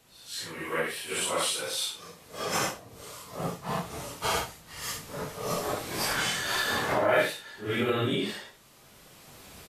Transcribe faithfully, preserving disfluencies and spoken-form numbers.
It's gonna be great. Just watch this. Alright, what are you gonna need?